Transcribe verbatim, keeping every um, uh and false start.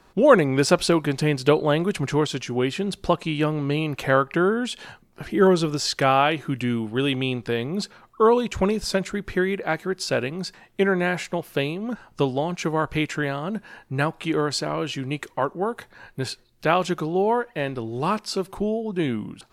Warning, this episode contains adult language, mature situations, plucky young main characters, heroes of the sky who do really mean things, early twentieth century period accurate settings, international fame, the launch of our Patreon, Naoki Urasawa's unique artwork, nostalgia galore, and lots of cool news.